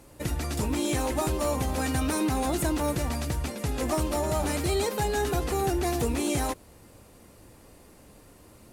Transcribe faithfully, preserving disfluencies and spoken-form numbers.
Tumia ubongo, wana mama wauza mboga. Ubongo, madili pala makunda. Tumia